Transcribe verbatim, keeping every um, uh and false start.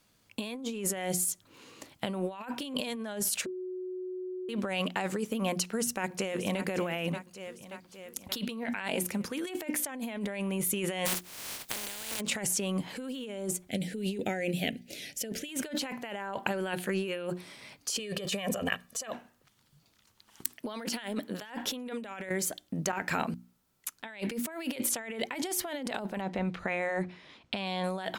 in Jesus and walking in those truths. Bring everything into perspective, perspective in a good way, keeping your eyes completely fixed on him during these seasons, and knowing and trusting who he is and who you are in him. So please go check that out. I would love for you to get your hands on that. So one more time, the kingdom daughters dot com. All right, before we get started, I just wanted to open up in prayer and let